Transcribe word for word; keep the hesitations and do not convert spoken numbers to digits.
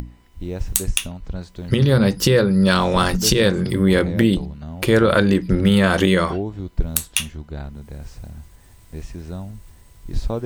Miliona tiel nyawa tiel iuya bi quero alip minha rio. Houve o trânsito em julgado dessa decisão e só